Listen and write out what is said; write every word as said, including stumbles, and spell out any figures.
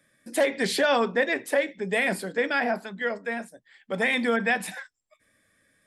tape the show. They didn't tape the dancers. They might have some girls dancing, but they ain't doing that.